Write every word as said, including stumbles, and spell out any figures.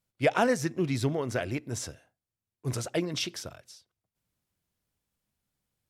Wir alle sind nur die Summe unserer Erlebnisse, unseres eigenen Schicksals.